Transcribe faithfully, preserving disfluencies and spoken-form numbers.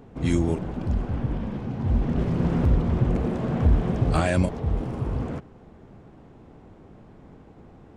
You will... I am...